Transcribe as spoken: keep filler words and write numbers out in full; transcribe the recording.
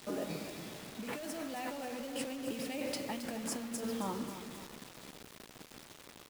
because of lack of evidence showing effect and concerns of harm.